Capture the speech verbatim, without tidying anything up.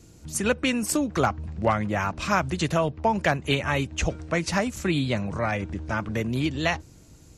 ศิลปินสู้กลับวางยาภาพดิจิทัลป้องกัน เอ ไอ ฉกไปใช้ฟรีอย่างไรติดตามประเด็นนี้และ